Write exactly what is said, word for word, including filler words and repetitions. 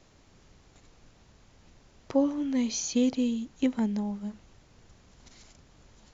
полная серия ивановы